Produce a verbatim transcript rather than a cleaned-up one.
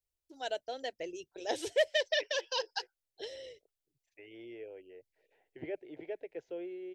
Tu maratón de películas. Sí, oye. Y fíjate, y fíjate que soy